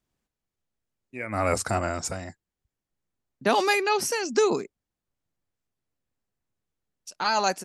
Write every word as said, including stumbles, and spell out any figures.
Yeah, no, that's kind of insane. Don't make no sense. Do it. I like to